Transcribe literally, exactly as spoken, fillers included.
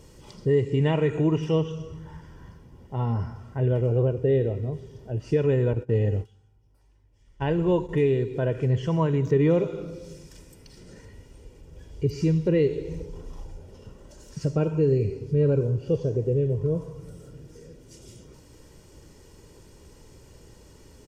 de destinar recursos a, a los vertederos, ¿no? Al cierre de vertederos. Algo que para quienes somos del interior es siempre esa parte de media vergonzosa que tenemos, ¿no?